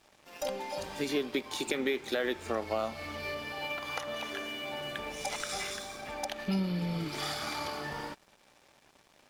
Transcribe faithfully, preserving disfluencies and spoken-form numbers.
I think he'd be, he can be a cleric for a while. Hmm.